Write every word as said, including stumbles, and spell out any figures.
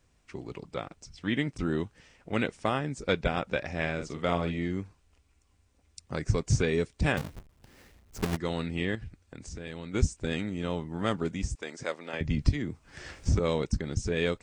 little dots. It's reading through. When it finds a dot that has a value, like let's say of ten, it's going to go in here and say, when this thing, you know, remember these things have an I D too. So it's going to say, okay,